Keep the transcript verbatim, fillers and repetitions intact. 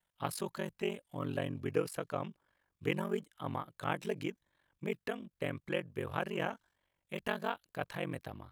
ᱟᱥᱳᱠᱟᱭᱛᱮ, online ᱵᱤᱰᱟᱹᱣ ᱥᱟᱠᱟᱢ ᱵᱮᱱᱟᱣᱤᱡ ᱟᱢᱟᱜ ᱠᱟᱨᱰ ᱞᱟᱹᱜᱤᱫ ᱢᱤᱫᱴᱟᱝ ᱴᱮᱢᱯᱞᱮᱴ ᱵᱮᱣᱦᱟᱨ ᱨᱮᱭᱟᱜ ᱮᱴᱟᱜᱟᱜ ᱠᱟᱛᱷᱟᱭ ᱢᱮᱛᱟᱢᱟ ᱾